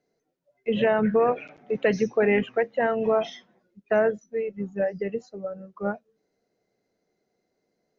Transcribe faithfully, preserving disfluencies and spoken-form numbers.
ijambo ritagikoreshwa cyangwa ritazwi rizajya risobanurwa